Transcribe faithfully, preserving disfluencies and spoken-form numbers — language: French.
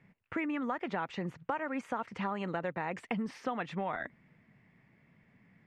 premium luggage options, buttery soft Italian leather bags, and so much more.